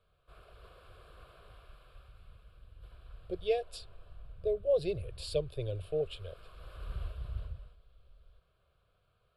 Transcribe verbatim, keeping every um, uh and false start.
But yet, there was in it something unfortunate.